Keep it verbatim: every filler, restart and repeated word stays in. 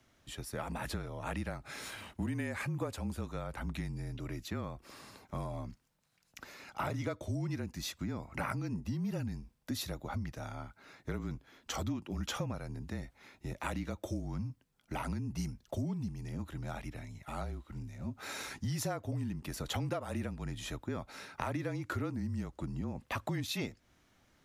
주셨어요. 아, 맞아요. 아리랑. 우리네 한과 정서가 담겨있는 노래죠. 어, 아리가 고운이란 뜻이고요. 랑은 님이라는 뜻이라고 합니다. 여러분, 저도 오늘 처음 알았는데, 예, 아리가 고운, 랑은 님, 고운님이네요. 그러면 아리랑이. 아유, 그렇네요. 이사공일 님께서 정답 아리랑 보내주셨고요. 아리랑이 그런 의미였군요. 박구윤 씨.